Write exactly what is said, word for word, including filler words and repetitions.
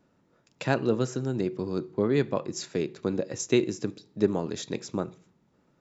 cat lovers in the neighbourhood worry about its fate when the estate is demolished next month